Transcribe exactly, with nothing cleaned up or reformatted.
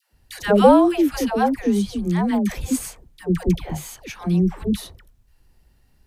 Tout d'abord, il faut savoir que je suis une amatrice de podcasts. J'en écoute